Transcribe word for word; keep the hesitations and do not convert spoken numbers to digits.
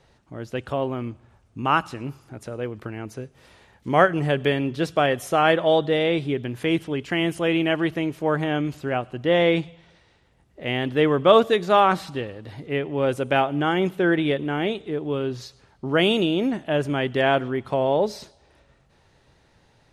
or as they call him, Martin, that's how they would pronounce it. Martin had been just by his side all day. He had been faithfully translating everything for him throughout the day, and they were both exhausted. It was about nine thirty at night. It was raining, as my dad recalls.